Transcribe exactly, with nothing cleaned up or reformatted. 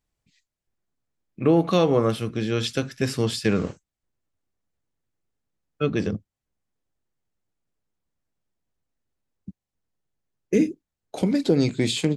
ローカーボな食事をしたくてそうしてるの。そういうわけじゃん。え、米と肉一緒に